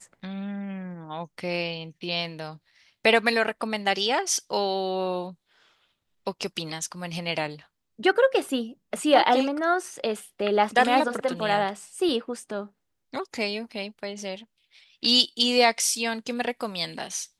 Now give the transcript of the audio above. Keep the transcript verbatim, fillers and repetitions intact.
Mm, ok, entiendo. ¿Pero me lo recomendarías o, o qué opinas como en general? Yo creo que sí, sí, Ok, al menos este, las darle primeras la dos oportunidad. temporadas. Sí, justo. Ok, ok, puede ser. ¿Y, y de acción qué me recomiendas?